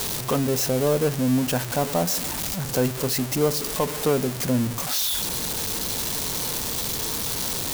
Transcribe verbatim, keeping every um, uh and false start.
condensadores de muchas capas, hasta dispositivos optoelectrónicos.